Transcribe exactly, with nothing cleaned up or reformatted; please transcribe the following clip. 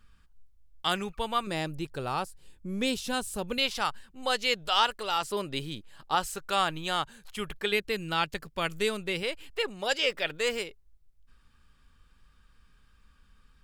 Anupama ma'am दी class म्हेशा सभनें शा मजेदार क्लास होंदी ही। अस क्हानियां, चुटकले ते नाटक पढ़दे होंदे हे ते मजे करदे हे।